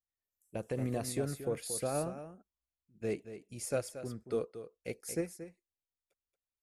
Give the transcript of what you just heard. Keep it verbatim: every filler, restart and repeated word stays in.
La terminación forzada de isas.exe